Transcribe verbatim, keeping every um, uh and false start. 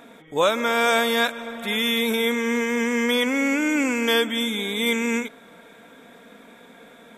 وما يأتيهم من نبي